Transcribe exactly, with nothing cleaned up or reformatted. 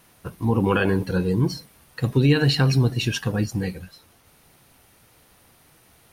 murmurant entre dents, que podia deixar els mateixos cavalls negres.